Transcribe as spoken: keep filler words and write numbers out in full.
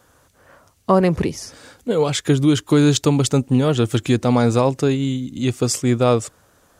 Ou nem por isso? Não, eu acho que as duas coisas estão bastante melhores. A fasquia está mais alta e, e a facilidade